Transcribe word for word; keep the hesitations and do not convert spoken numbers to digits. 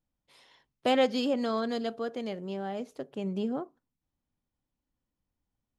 Pero yo dije, no, no le puedo tener miedo a esto. ¿Quién dijo?